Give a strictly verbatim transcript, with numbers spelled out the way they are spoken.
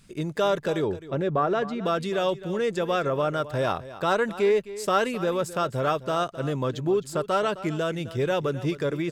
ઇનકાર કર્યો અને બાલાજી બાજીરાવ પુણે જવા રવાના થયા કારણ કે સારી વ્યવસ્થા ધરાવતા અને મજબૂત સતારા કિલ્લાની ઘેરાબંધી કરવી